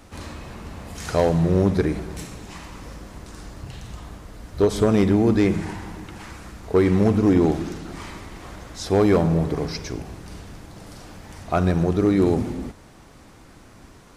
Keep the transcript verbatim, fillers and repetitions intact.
kao mudri. To su oni ljudi koji mudruju svojom mudrošću, a ne mudruju